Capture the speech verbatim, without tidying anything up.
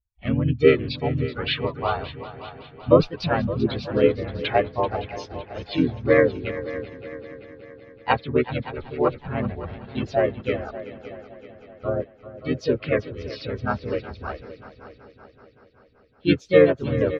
And when he did, it was only for a short while. Most of the time, he would just lay there and try to fall back asleep, but he was rarely in. After waking up for the fourth time, he decided to get up, but did so carefully so as not to wake his wife. He had stared out the window